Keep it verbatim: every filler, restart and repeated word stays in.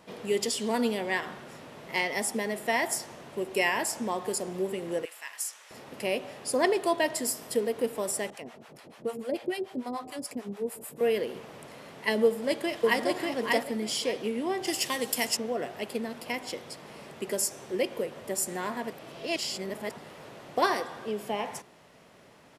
you're just running around. And as a matter of fact, with gas, molecules are moving really fast. Okay, so let me go back to, to liquid for a second. With liquid, the molecules can move freely. And with liquid, with I don't liquid, have a definite shape. If you want to just try to catch water, I cannot catch it. Because liquid does not have an itch in the fact. But, in fact,